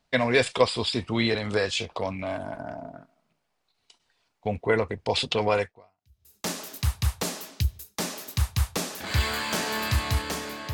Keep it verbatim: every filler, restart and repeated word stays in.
che non riesco a sostituire invece con, eh, con quello che posso trovare qua.